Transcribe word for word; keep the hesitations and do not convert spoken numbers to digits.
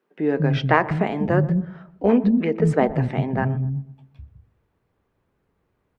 Bürger stark verändert und wird es weiter verändern.